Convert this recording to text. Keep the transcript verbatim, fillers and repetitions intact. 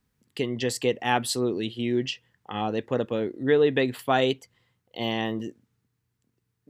can just get absolutely huge. Uh, they put up a really big fight, and